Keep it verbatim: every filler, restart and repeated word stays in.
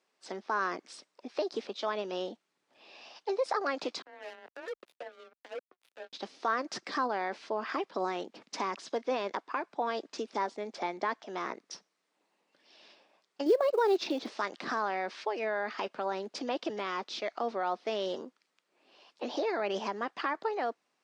and fonts. And thank you for joining me. In this online tutorial, I'm going to show you how to search the font color for hyperlink text within a PowerPoint two thousand ten document. And you might want to change the font color for your hyperlink to make it match your overall theme. And here I already have my PowerPoint open